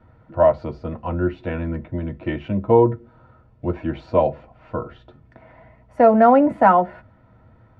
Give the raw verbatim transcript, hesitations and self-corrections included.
process and understanding the communication code with yourself first. So knowing self